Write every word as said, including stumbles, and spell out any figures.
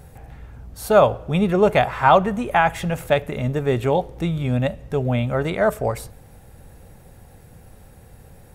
So we need to look at how did the action affect the individual, the unit, the wing, or the Air Force.